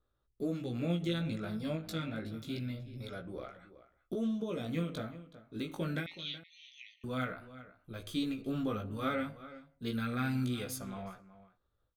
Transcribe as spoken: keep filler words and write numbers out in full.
Umbo moja ni la nyota na lingine ni la duara. Umbo la nyota liko ndani ya duara, lakini umbo la duara lina rangi ya samawati.